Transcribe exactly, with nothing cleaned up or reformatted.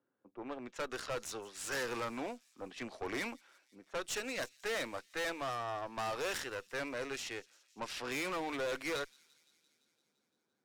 זאת אומרת, מצד אחד זה עוזר לנו, לאנשים חולים, מצד שני, אתם, אתם המערכת, אתם אלה שמפריעים לנו להגיע